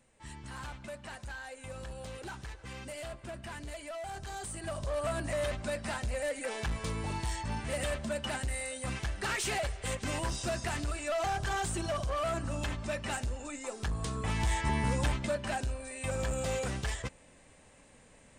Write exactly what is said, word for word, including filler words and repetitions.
tapekatayo la nepekaneyo dosilo nepekaneyo nepekaneyo kashe nupekanuyo dosilo nupekanuyo nupekanuyo